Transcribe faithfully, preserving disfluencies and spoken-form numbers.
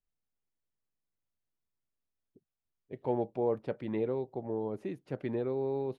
Eh, como por Chapinero, como, sí, Chapinero